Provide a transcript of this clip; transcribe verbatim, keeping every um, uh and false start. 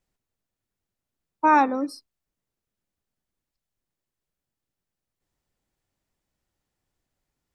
Palos.